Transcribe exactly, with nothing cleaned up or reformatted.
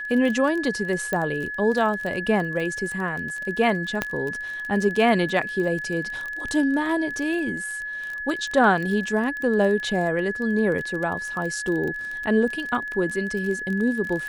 In rejoinder to this sally, old Arthur again raised his hands, again chuckled, and again ejaculated, "What a man it is!" Which done, he dragged the low chair a little nearer to Ralph's high stool, and looking upwards into his immovable